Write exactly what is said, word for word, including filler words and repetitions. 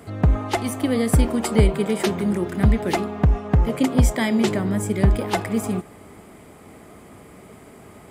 इसकी वजह से कुछ देर के लिए शूटिंग रोकना भी पड़ी, लेकिन इस टाइम इस ड्रामा सीरियल के आखिरी सीन